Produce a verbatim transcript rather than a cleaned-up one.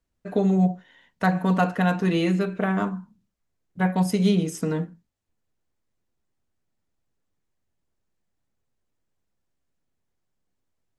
como estar em contato com a natureza para para conseguir isso, né?